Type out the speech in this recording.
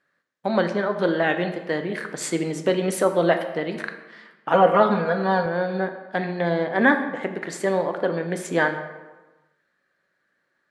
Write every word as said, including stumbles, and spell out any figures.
هما الاتنين أفضل لاعبين في التاريخ، بس بالنسبة لي ميسي أفضل لاعب في التاريخ، على الرغم من أن أنا أن أن أنا بحب كريستيانو أكتر من ميسي يعني.